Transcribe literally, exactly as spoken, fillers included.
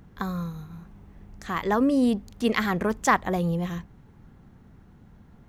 อ่าค่ะแล้วมีกินอาหารรสจัดอะไรอย่างงี้ไหมคะ